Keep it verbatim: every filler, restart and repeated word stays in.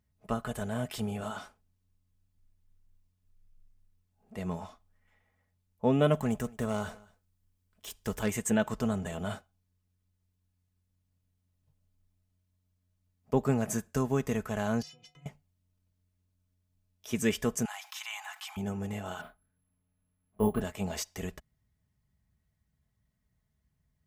バカだな君は。でも女の子にとってはきっと大切なことなんだよな。僕がずっと覚えてるから安心して。傷一つない綺麗な君の胸は僕だけが知ってる。